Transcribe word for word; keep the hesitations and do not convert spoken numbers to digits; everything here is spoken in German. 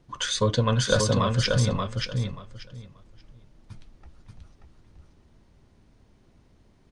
Gut, sollte man es erst einmal verstehen.